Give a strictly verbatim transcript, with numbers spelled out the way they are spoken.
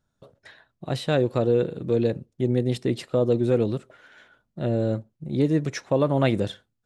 Aşağı yukarı böyle yirmi yedi inçte iki K'da güzel olur. Ee, yedi buçuk falan ona gider.